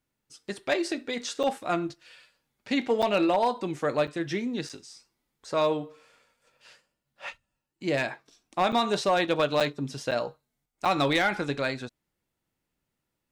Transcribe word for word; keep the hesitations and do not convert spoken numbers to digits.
It's basic bitch stuff, and people want to laud them for it like they're geniuses. So, yeah, I'm on the side of I'd like them to sell. Oh no, we aren't at the Glazers.